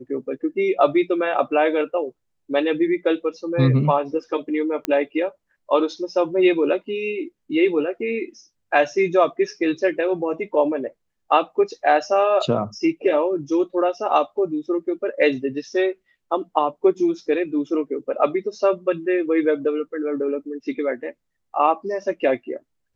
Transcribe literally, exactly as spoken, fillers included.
के ऊपर, क्योंकि अभी तो मैं अप्लाई करता हूँ। मैंने अभी भी कल परसों में हम्म। पांच दस कंपनियों में अप्लाई किया, और उसमें सब में ये बोला कि यही बोला कि ऐसी जो आपकी स्किल सेट है वो बहुत ही कॉमन है। आप कुछ ऐसा अच्छा। सीख के आओ जो थोड़ा सा आपको दूसरों के ऊपर एज दे, जिससे हम आपको चूज करें दूसरों के ऊपर। अभी तो सब बंदे वही वेब डेवलपमेंट वेब डेवलपमेंट सीखे बैठे हैं, आपने ऐसा क्या किया?